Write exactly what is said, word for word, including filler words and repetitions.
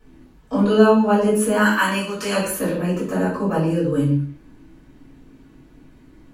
Ondo dago galdetzea han egoteak zerbaitetarako balio duen.